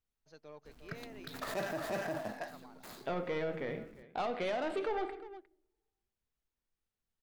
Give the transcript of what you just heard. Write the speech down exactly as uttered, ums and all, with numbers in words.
hace todo lo que quiere y... Ok, ok. Ah, ok, ahora sí como que...